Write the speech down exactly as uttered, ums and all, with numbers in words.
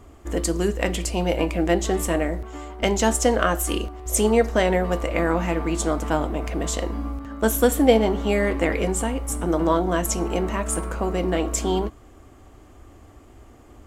the Duluth Entertainment and Convention Center, and Justin Otzi, Senior Planner with the Arrowhead Regional Development Commission. Let's listen in and hear their insights on the long-lasting impacts of COVID nineteen.